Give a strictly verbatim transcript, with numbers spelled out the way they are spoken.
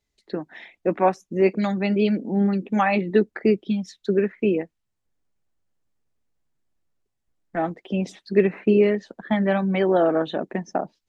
Isto, eu posso dizer que não vendi muito mais do que quinze fotografias. Pronto, quinze fotografias renderam mil euros, já pensaste?